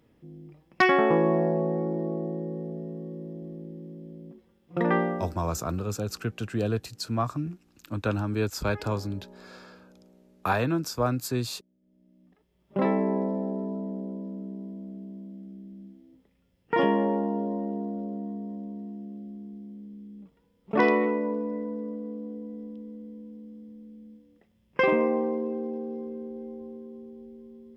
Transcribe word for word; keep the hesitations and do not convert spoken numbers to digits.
Auch mal was anderes als Scripted Reality zu machen. Und dann haben wir zwanzig einundzwanzig